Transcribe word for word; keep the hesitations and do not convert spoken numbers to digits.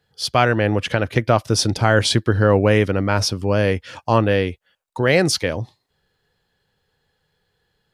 Spider-Man, which kind of kicked off this entire superhero wave in a massive way on a grand scale.